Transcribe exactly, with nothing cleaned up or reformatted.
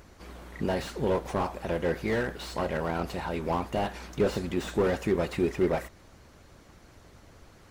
Nice little crop editor here. Slide it around to how you want that. You also can do square three by two, three by